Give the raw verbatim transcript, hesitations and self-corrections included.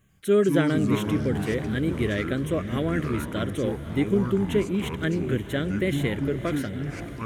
चड जाणांक दिश्टी पडचें आनी गिरायकांचो आवांठ विस्तारचो देखून तुमच्या इश्ट आनी घरच्यांक तें शॅर करपाक सांगात.